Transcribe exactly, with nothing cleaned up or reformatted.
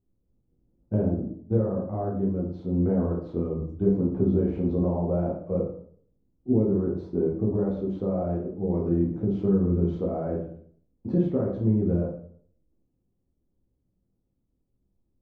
And there are arguments and merits of different positions and all that, but whether it's the progressive side or the conservative side, it just strikes me that